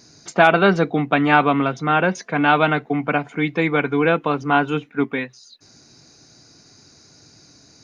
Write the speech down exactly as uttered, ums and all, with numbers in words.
A les tardes acompanyàvem les mares que anaven a comprar fruita i verdura pels masos propers.